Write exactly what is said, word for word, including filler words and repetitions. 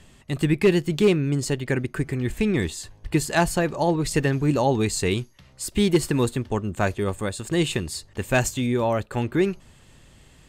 And to be good at the game means that you gotta be quick on your fingers, because as I've always said and will always say, speed is the most important factor of Rise of Nations. The faster you are at conquering,